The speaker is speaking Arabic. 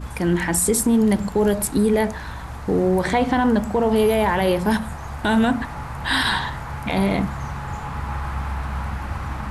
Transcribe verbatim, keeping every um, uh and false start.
كان محسسني ان الكوره تقيله، وخايفه انا من الكوره وهي جايه عليا، فاهمه؟ آه،